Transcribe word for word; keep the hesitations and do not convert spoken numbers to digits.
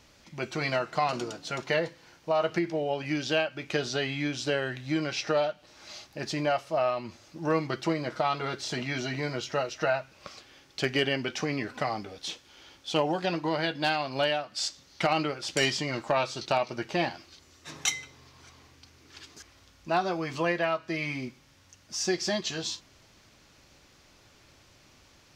between our conduits, okay? A lot of people will use that because they use their unistrut. It's enough um, room between the conduits to use a unistrut strap to get in between your conduits. So we're going to go ahead now and lay out conduit spacing across the top of the can. Now that we've laid out the six inches,